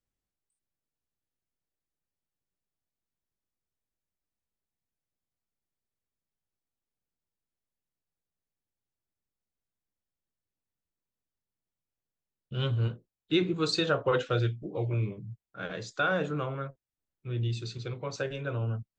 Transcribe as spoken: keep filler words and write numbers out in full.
Uhum. E, e você já pode fazer algum é, estágio? Não, né? No início, assim, você não consegue ainda não, né?